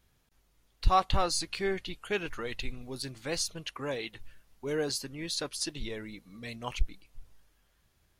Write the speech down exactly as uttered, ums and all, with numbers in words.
Tata's security credit rating was investment grade, whereas the new subsidiary may not be.